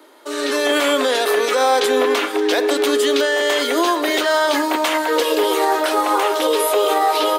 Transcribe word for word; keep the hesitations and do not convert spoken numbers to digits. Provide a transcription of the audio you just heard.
मैं खुदा जूं, मैं तो तुझ में यूं मिला हूं।